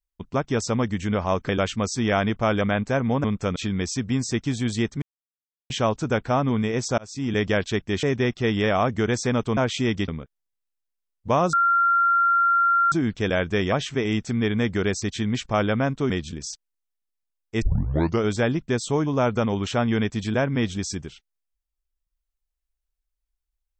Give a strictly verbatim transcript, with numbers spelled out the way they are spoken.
mutlak yasama gücünü halkalaşması yani parlamenter monarşinin tanışılması bin sekiz yüz yetmiş altıda kanuni esası ile gerçekleşti. E D K Y'ye göre senatonun monarşiye geçimi. Bazı ülkelerde yaş ve eğitimlerine göre seçilmiş parlamento meclis. Burada özellikle soylulardan oluşan yöneticiler meclisidir.